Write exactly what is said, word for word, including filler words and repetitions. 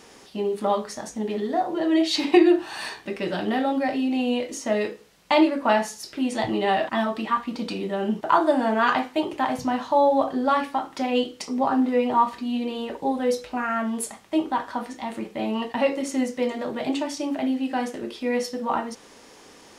uni vlogs, that's going to be a little bit of an issue because I'm no longer at uni. So any requests, please let me know and I'll be happy to do them. But other than that, I think that is my whole life update, what I'm doing after uni, all those plans. I think that covers everything. I hope this has been a little bit interesting for any of you guys that were curious with what I was